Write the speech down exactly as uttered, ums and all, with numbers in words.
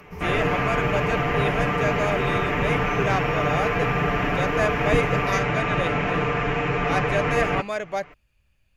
जे हमर बचत एहन जगह लेल नहि पूरा पड़त जतय पैघ आँगन रहितै आ जतय हमर बच्चा